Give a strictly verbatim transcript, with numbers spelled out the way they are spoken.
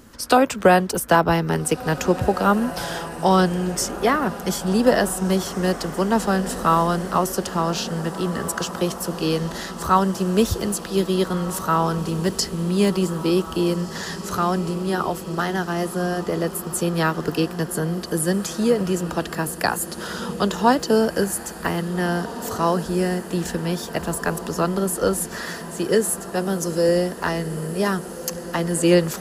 Story to Brand ist dabei mein Signaturprogramm und ja, ich liebe es, mich mit wundervollen Frauen auszutauschen, mit ihnen ins Gespräch zu gehen. Frauen, die mich inspirieren, Frauen, die mit mir diesen Weg gehen, Frauen, die mir auf meiner Reise der letzten zehn Jahre begegnet sind, sind hier in diesem Podcast Gast. Und heute ist eine Frau hier, die für mich etwas ganz Besonderes ist. Sie ist, wenn man so will, ein, ja, eine Seelenfrau.